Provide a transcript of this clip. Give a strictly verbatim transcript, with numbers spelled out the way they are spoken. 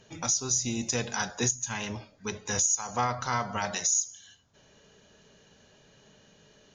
associated at this time with the Savarkar brothers.